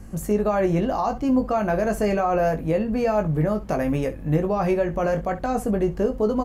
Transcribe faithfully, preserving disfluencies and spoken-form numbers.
சீர்காழியில் அதிமுக நகர செயலாளர் எல் வி ஆர் வினோத் தலைமையில் நிர்வாகிகள் பலர் பட்டாசு வெடித்து பொதுமக்கள்